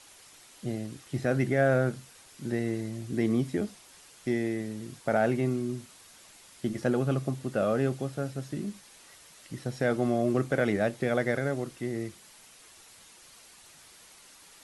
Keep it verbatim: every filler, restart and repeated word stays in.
Eh, quizás diría de, de inicios, que para alguien que quizás le gustan los computadores o cosas así, quizás sea como un golpe de realidad llegar a la carrera porque